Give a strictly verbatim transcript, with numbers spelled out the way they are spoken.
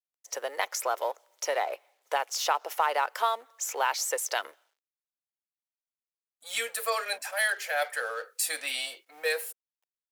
to the next level today. That's shopify.com slash system. You devote an entire chapter to the myth